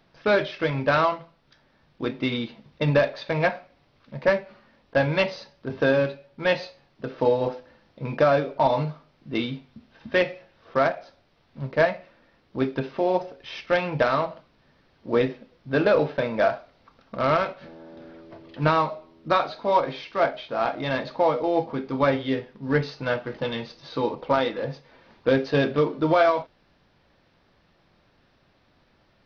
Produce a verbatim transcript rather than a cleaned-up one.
third string down with the index finger, okay, then miss the third, miss the fourth, and go on the fifth fret, okay, with the fourth string down with the little finger. Alright, now that's quite a stretch, that, you know, it's quite awkward the way your wrist and everything is to sort of play this, but uh, but the way I